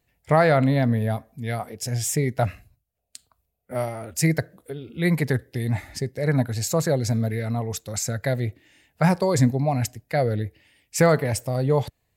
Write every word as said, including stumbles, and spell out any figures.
Rajaniemi ja, ja itse asiassa siitä, äh, siitä linkityttiin sitten erinäköisissä sosiaalisen median alustoissa ja kävi vähän toisin kuin monesti käy, eli se oikeastaan johti